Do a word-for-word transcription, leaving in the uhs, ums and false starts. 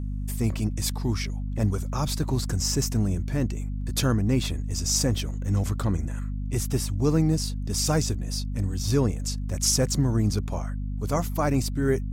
Thinking is crucial, and with obstacles consistently impending, determination is essential in overcoming them. It's this willingness, decisiveness, and resilience that sets Marines apart. With our fighting spirit,